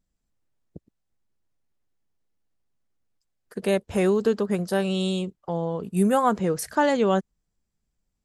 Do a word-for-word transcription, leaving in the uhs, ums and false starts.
그게 배우들도 굉장히 어 유명한 배우 스칼렛 요한